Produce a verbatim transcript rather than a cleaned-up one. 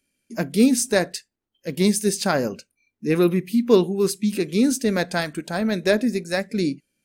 against that, against this child. There will be people who will speak against him at time to time, and that is exactly